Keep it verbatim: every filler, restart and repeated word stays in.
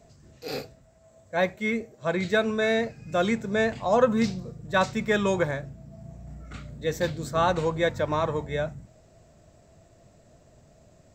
क्या कि हरिजन में, दलित में और भी जाति के लोग हैं, जैसे दुसाध हो गया, चमार हो गया,